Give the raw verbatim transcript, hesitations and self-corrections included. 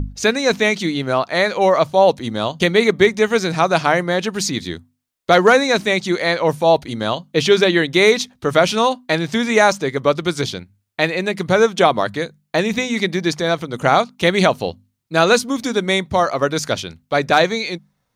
Sending a thank you email and or a follow-up email can make a big difference in how the hiring manager perceives you. By writing a thank you and or follow-up email, it shows that you're engaged, professional, and enthusiastic about the position. And in a competitive job market, anything you can do to stand out from the crowd can be helpful. Now let's move to the main part of our discussion by diving in.